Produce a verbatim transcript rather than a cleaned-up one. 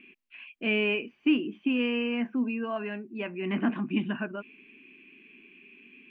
Eh, sí, sí he subido avión y avioneta también, la verdad.